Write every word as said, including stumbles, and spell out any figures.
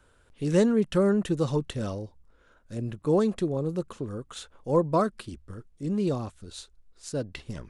He then returned to the hotel, and going to one of the clerks or barkeeper in the office, said to him,